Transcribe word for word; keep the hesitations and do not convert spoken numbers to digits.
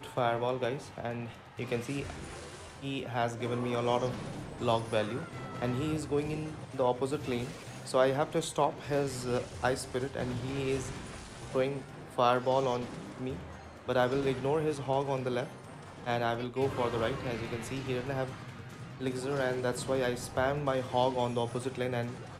fireball, guys, and you can see he has given me a lot of log value, and he is going in the opposite lane, so I have to stop his uh, ice spirit, and he is throwing fireball on me, but I will ignore his hog on the left and I will go for the right. As you can see, he doesn't have elixir, and that's why I spammed my hog on the opposite lane, and